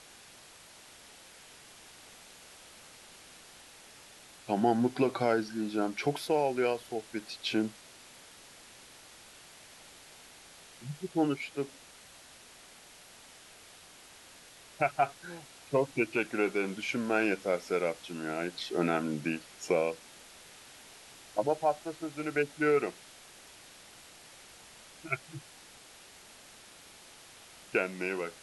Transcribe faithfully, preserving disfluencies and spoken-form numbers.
Tamam, mutlaka izleyeceğim. Çok sağ ol ya sohbet için. İyi konuştuk. Çok teşekkür ederim. Düşünmen yeter Serapcığım ya. Hiç önemli değil. Sağ ol. Ama pasta sözünü bekliyorum. Kendine iyi bak.